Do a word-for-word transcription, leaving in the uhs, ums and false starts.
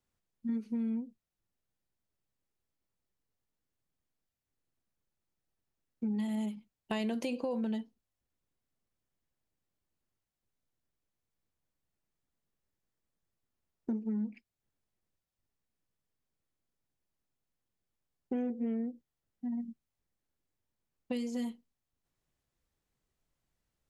Uhum. Né? Aí não tem como, né? Uhum. Uhum. É. Pois é.